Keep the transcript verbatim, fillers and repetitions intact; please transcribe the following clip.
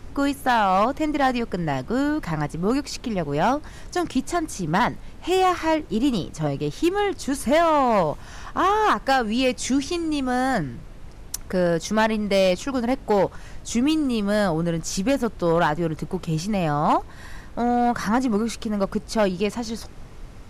듣고 있어요. 텐드라디오 끝나고 강아지 목욕시키려고요. 좀 귀찮지만 해야 할 일이니 저에게 힘을 주세요. 아, 아까 위에 주희님은 그 주말인데 출근을 했고, 주민님은 오늘은 집에서 또 라디오를 듣고 계시네요. 어, 강아지 목욕시키는 거, 그쵸. 이게 사실 속